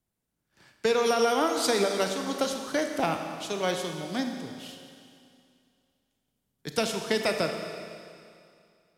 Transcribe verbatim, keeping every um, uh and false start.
Pero la alabanza y la adoración no está sujeta solo a esos momentos. Está sujeta